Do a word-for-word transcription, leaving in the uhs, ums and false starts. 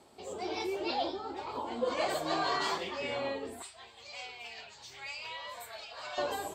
And this one is